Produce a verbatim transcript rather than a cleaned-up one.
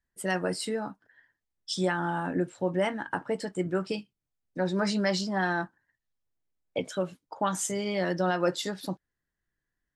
C'est la voiture qui a le problème. Après, toi, tu es bloqué. Alors, moi, j'imagine euh, être coincé euh, dans la voiture sans